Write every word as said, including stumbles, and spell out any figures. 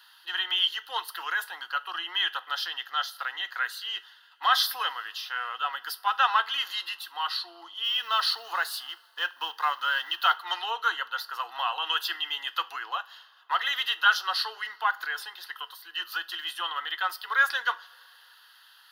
во время японского рестлинга, которые имеют отношение к нашей стране, к России. Маша Слэмович, дамы и господа, могли видеть Машу и на шоу в России. Это было, правда, не так много, я бы даже сказал мало, но тем не менее это было. Могли видеть даже на шоу Impact Wrestling, если кто-то следит за телевизионным американским рестлингом.